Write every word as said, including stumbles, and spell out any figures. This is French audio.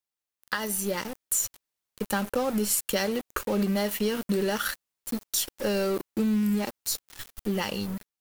Asiat est un port d'escale pour les navires de l'Arctic euh, Umiaq Line.